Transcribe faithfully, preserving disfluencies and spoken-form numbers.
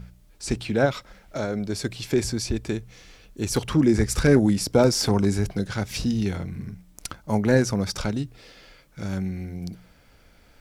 séculaire euh, de ce qui fait société. Et surtout les extraits où il se base sur les ethnographies euh, anglaises en Australie. Euh,